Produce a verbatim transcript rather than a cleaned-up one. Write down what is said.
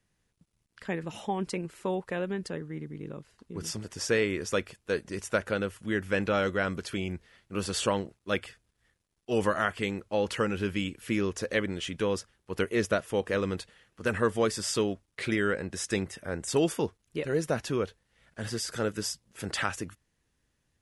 kind of a haunting folk element I really, really love. With know. something to say, it's like that. It's that kind of weird Venn diagram between, you know, there's a strong, like, overarching alternative-y feel to everything that she does, but there is that folk element. But then her voice is so clear and distinct and soulful. Yep. There is that to it, and it's just kind of this fantastic